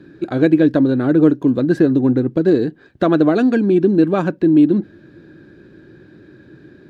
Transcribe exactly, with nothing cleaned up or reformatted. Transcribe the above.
அகதிகள் தமது நாடுகளுக்குள் வந்து சேர்ந்து கொண்டிருப்பது தமது வளங்கள் மீதும் நிர்வாகத்தின் மீதும்